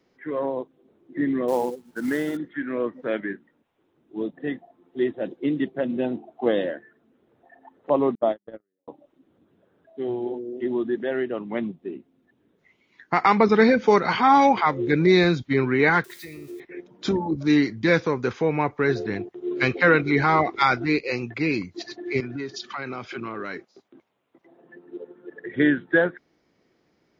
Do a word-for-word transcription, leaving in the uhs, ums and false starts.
funeral, the main funeral service will take place at Independence Square, followed by burial. So he will be buried on Wednesday. Uh, Ambassador Hayford, how have Ghanaians been reacting to the death of the former president, and currently how are they engaged in this final funeral rites? His death